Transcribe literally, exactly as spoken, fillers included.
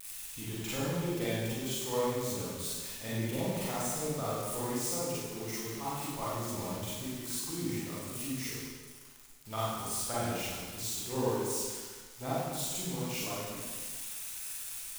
He determined again to destroy his notes, and began casting about for a subject which would occupy his mind to the exclusion of the future. Not the Spanish Conquistadores, that was too much like it.